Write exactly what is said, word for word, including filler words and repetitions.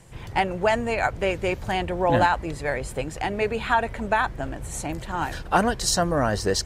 and when they are, they, they plan to roll yeah. out these various things, and maybe how to combat them at the same time. I'd like to summarize this.